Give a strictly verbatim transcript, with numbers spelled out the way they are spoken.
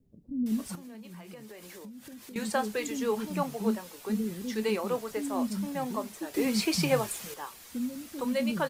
성면이 발견된 후 뉴사우스웨일즈 환경보호당국은 주내 여러 곳에서 성면 검사를 실시해왔습니다. 돔 레미